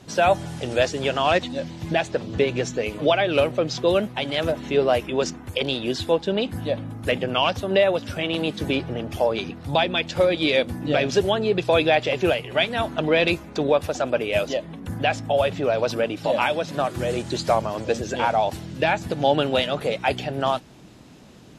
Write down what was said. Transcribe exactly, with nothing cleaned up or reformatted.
Self, invest in your knowledge. Yep. That's the biggest thing. What I learned from school, I never feel like it was any useful to me. Yeah. Like the knowledge from there was training me to be an employee. By my third year, yeah. like was it one year before I graduated, I feel like right now I'm ready to work for somebody else. Yeah. That's all I feel I was ready for. Yeah. I was not ready to start my own business yeah. at all. That's the moment when, okay, I cannot